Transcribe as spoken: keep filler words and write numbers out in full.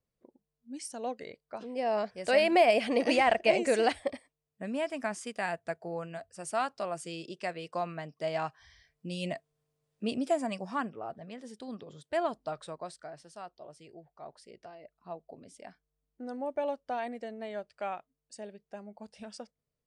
missä logiikka? Joo, ja toi sen... ei mene ihan niinku järkeen kyllä. No mietin kanssa sitä, että kun sä saat tollaisia ikäviä kommentteja, niin mi- miten sä niinku handlaat ne? Miltä se tuntuu susta? Pelottaako sua koskaan, jos sä saat tollaisia uhkauksia tai haukkumisia? No mua pelottaa eniten ne, jotka selvittää mun kotiosoitteen.